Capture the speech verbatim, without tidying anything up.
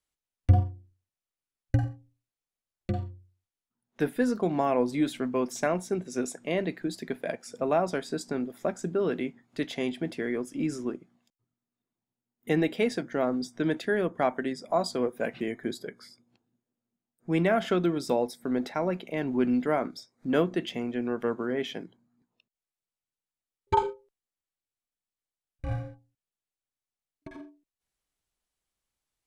The physical models used for both sound synthesis and acoustic effects allows our system the flexibility to change materials easily. In the case of drums, the material properties also affect the acoustics. We now show the results for metallic and wooden drums. Note the change in reverberation.